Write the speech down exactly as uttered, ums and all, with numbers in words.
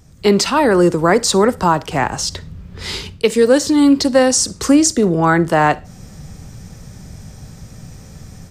Entirely the right sort of podcast. If you're listening to this, please be warned that